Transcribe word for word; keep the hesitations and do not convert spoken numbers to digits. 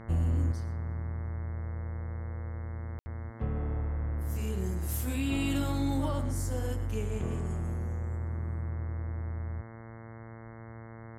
Feeling freedom once again.